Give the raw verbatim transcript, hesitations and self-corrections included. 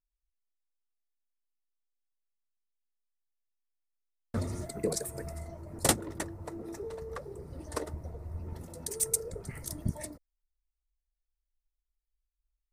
I'll get myself away.